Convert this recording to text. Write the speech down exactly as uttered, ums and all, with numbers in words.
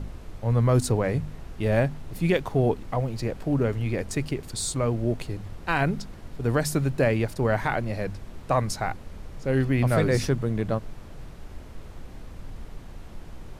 on the motorway, yeah, if you get caught, I want you to get pulled over and you get a ticket for slow walking. And for the rest of the day, you have to wear a hat on your head, dunce hat, so everybody I knows. I think they should bring the dunce.